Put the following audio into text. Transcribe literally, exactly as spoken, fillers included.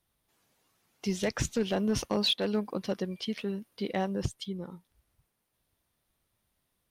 Die sechste Landesausstellung unter dem Titel „Die Ernestina.